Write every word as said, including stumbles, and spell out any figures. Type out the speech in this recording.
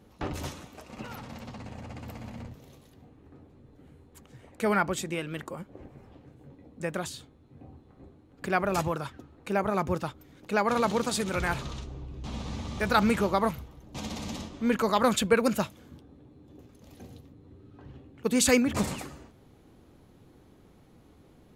Qué buena pose tiene el Mirko, eh. Detrás. Que le abra la puerta. Que le abra la puerta. Que le abra la puerta sin dronear. Detrás, Mirko, cabrón. Mirko, cabrón, sin vergüenza. Lo tienes ahí, Mirko.